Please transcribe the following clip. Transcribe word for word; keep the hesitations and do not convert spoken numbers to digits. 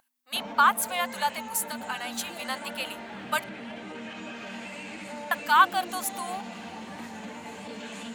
मी पाच वेळा तुला ते पुस्तक आणायची विनंती केली, पण का करतोस तू?